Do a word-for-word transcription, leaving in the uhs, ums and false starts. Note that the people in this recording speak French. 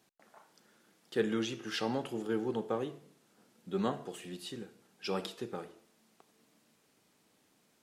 Quel logis plus charmant trouverez-vous dans Paris ? Demain, poursuivit-il, j'aurai quitté Paris.